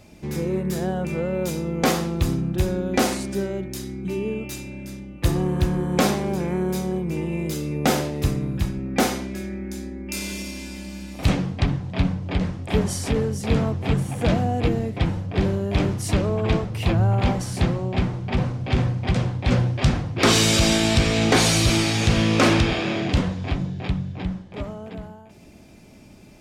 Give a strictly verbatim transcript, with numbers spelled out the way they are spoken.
They never understood you anyway. This is your pathetic little castle.